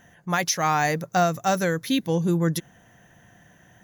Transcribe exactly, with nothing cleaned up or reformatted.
my tribe of other people who were doing